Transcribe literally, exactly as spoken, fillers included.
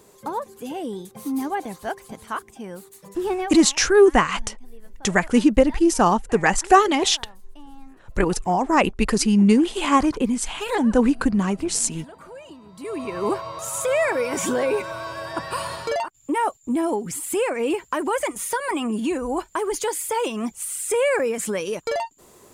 All day. No other books to talk to. You know, it is true that directly he bit a piece off, the rest vanished. But it was all right because he knew he had it in his hand, though he could neither see. Queen, do you? Seriously? No, no, Siri. I wasn't summoning you. I was just saying, seriously.